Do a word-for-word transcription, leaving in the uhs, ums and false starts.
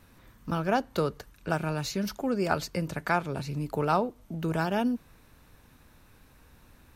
Malgrat tot, les relacions cordials entre Carles i Nicolau duraren